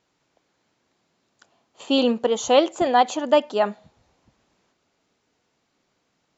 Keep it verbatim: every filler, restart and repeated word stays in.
фильм пришельцы на чердаке